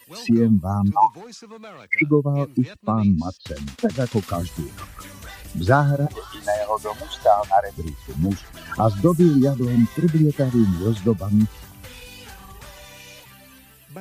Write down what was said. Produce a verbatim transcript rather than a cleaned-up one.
Prajem vám Figoval ich pán Madsen, tak ako každý rok. V záhrade iného domu stál na rebríku muž a zdobil jadlom trblietavými ozdobami